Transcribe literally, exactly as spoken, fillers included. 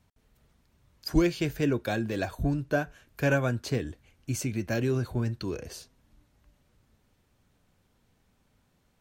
Fue jefe local de la Junta Carabanchel y secretario de Juventudes.